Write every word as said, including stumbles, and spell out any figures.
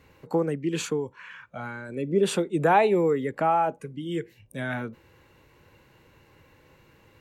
Таку найбільшу, найбільшу ідею, яка тобі